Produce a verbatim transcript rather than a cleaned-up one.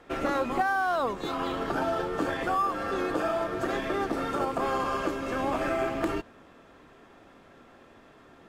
So go!